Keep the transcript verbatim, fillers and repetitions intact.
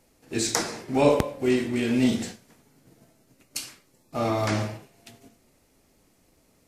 is what we will need. Uh,